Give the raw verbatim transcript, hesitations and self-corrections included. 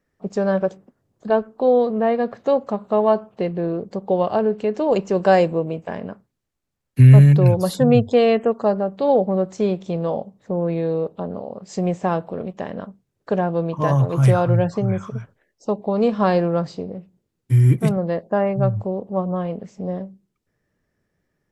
一応なんか、学校、大学と関わってるとこはあるけど、一応外部みたいな。うあーん、と、まあ、趣そう。味系とかだと、ほんと地域の、そういう、あの、趣味サークルみたいな、クラブみたいなああ、のがはいはい一応あるらしいんですよ。はいはそこに入るらしいです。い。えー、え、なので、大うん、学はないんですね。